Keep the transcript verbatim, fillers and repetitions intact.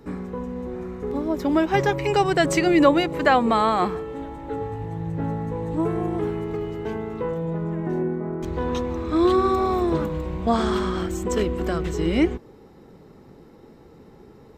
어, 정말 활짝 핀가 보다. 지금이 너무 예쁘다, 엄마. 와, 진짜 이쁘다, 그지?